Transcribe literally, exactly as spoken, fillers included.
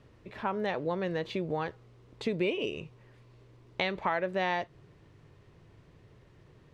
become that woman that you want to be. And part of that